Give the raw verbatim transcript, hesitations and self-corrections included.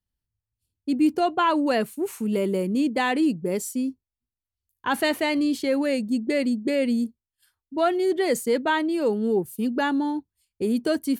Ibi tó bá wu ẹ̀fúùfù lẹ̀lẹ̀ ní darí ìgbẹ́ sí. Afẹ́fẹ́ ní ṣewé igi gbérigbéri. Bónírèsé bá ní òun ò fíngbá mọ́, èyí tó ti